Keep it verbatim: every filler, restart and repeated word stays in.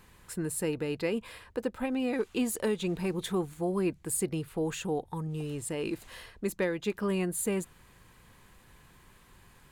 in the C B D, but the Premier is urging people to avoid the Sydney foreshore on New Year's Eve. Ms Berejiklian says